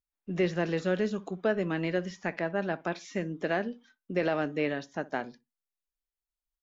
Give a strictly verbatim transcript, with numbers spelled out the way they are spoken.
Des d'aleshores ocupa de manera destacada la part central de la bandera estatal.